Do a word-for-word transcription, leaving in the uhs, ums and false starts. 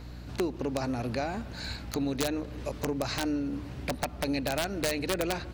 Itu perubahan harga, kemudian perubahan tempat pengedaran, dan yang ketiga adalah